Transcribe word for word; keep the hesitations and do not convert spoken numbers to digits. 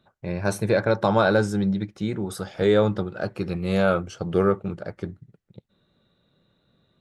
يعني حاسس ان في اكلات طعمها ألذ من دي بكتير وصحيه، وانت متاكد ان هي مش هتضرك، ومتاكد